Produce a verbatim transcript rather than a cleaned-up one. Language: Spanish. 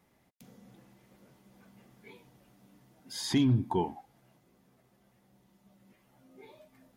cinco